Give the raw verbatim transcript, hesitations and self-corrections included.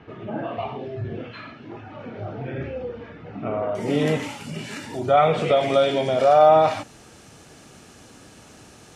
Nah, ini udang sudah mulai memerah.